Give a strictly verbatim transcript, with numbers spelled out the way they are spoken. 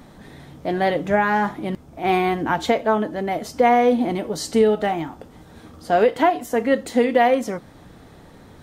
and let it dry. And, and I checked on it the next day and it was still damp. So it takes a good two days or